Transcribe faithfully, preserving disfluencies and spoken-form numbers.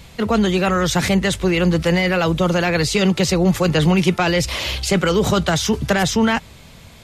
Cuando llegaron los agentes pudieron detener al autor de la agresión, que según fuentes municipales se produjo tras una